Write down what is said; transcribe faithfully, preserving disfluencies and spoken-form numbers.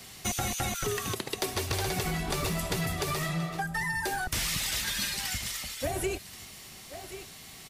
Crazy, crazy.